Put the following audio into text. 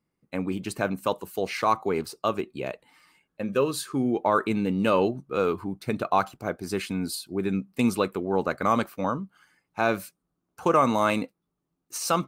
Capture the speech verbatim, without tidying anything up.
and we just haven't felt the full shockwaves of it yet. And those who are in the know, uh, who tend to occupy positions within things like the World Economic Forum, have put online some